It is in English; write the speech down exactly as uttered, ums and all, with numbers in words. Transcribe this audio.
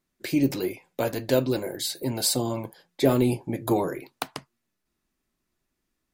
repeatedly by the Dubliners in the song "Johnny McGorry".